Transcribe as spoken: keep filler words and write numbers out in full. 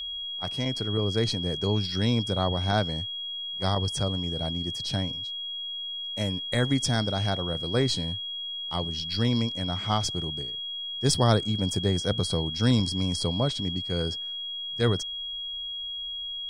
I came to the realization that those dreams that I was having, God was telling me that I needed to change. And every time that I had a revelation, I was dreaming in a hospital bed. This is why even today's episode, dreams, means so much to me, because there were